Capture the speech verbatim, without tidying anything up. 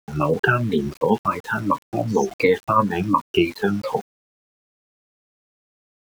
某間連鎖快餐麥當勞嘅花名麥記張圖